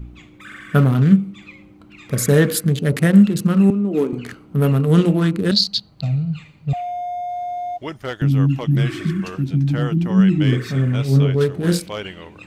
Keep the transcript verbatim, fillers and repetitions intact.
Wenn man das Selbst nicht erkennt, ist man unruhig. Und wenn man unruhig ist, dann... Woodpeckers are pugnacious birds in territory mates and nest sites are worth fighting over.